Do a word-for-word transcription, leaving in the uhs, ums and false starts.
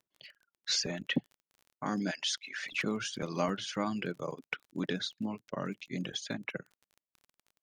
Saint Armandsky features a large roundabout with a small park in the center.